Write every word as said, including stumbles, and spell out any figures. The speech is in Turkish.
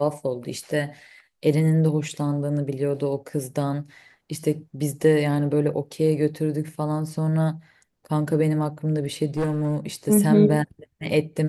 tuhaf oldu. İşte Eren'in de hoşlandığını biliyordu o kızdan. İşte biz de yani böyle okey'e götürdük falan, sonra kanka benim hakkımda bir şey diyor mu? İşte Hı sen hı. beğendin mi ettin